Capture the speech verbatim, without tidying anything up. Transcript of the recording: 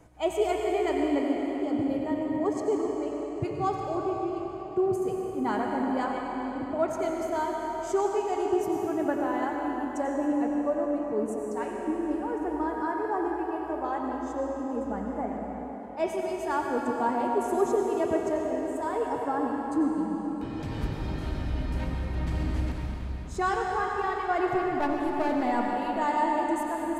ऐसी अड़चनें लगने लगी कि अभिनेता ने होस्ट के रूप में big boss O T T to से किनारा कर दिया है। रिपोर्ट्स के अनुसार शो के करीबी सूत्रों ने बताया कि चल रही अटकलों में कोई सच्चाई नहीं है और सलमान आने वाले वीकेंड का वार में शो की मेजबानी करेंगे। ऐसे में साफ हो चुका है कि सोशल मीडिया पर चल रही सारी अफवाहें झूठी हैं। शाहरुख खान की आने वाली फिल्म डंकी पर नया अपडेट आया है, जिसका